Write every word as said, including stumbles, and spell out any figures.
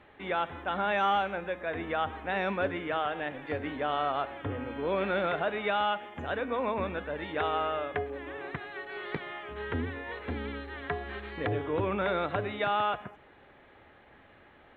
तहाँ आनंद करिया न मरिया न जरिया गुण गुण हरिया सरगुण तरिया निर्गुण हरिया